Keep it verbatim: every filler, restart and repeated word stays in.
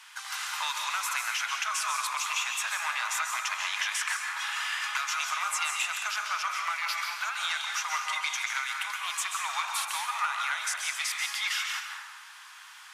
O dwunastej naszego czasu rozpocznie się ceremonia zakończenia igrzysk. Dalsze informacje. Siatkarze plażowi Mariusz Prudel i Jakub Szałankiewicz wygrali turniej cyklu World Tour na irańskiej wyspie Kisz.